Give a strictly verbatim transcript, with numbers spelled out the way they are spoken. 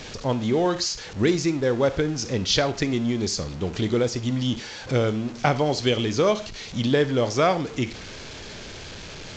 on the orcs, raising their weapons and shouting in unison. Donc Legolas et Gimli euh, avancent vers les orques, ils lèvent leurs armes et